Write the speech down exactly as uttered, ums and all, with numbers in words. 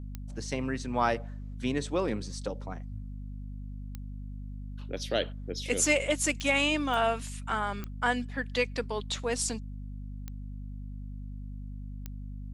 The same reason why Venus Williams is still playing. That's right. That's true. It's a, it's a game of um, unpredictable twists and